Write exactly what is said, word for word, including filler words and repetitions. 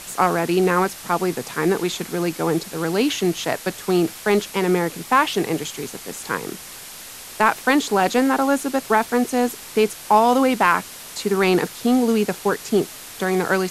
already, now it's probably the time that we should really go into the relationship between French and American fashion industries at this time. That French legend that Elizabeth references dates all the way back to the reign of King Louis the fourteenth during the early